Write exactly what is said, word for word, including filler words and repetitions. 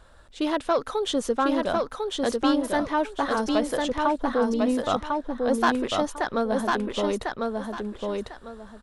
She had felt conscious of anger, she had felt conscious at of being anger, sent out of the house by such a palpable maneuver, as that which her stepmother had employed.